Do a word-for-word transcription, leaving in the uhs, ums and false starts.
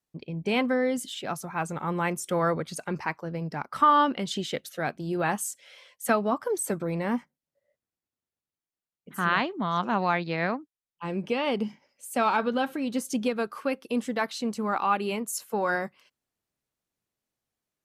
in Danvers. She also has an online store, which is unpack living dot com, and she ships throughout the U S. So welcome, Sabrina. It's Hi, nice. Mom. How are you? I'm good. So I would love for you just to give a quick introduction to our audience for